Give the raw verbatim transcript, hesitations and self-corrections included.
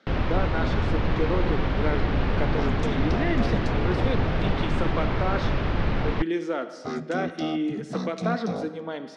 Да, наша все-таки родина, граждане, которым мы являемся, происходит некий саботаж мобилизации, да, и саботажем занимаемся